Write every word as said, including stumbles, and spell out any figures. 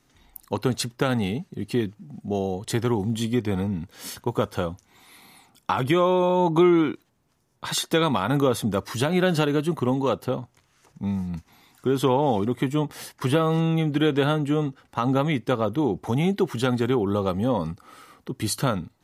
어떤 집단이 이렇게 뭐 제대로 움직이게 되는 것 같아요. 악역을 하실 때가 많은 것 같습니다. 부장이란 자리가 좀 그런 것 같아요. 음, 그래서 이렇게 좀 부장님들에 대한 좀 반감이 있다가도 본인이 또 부장 자리에 올라가면 또 비슷한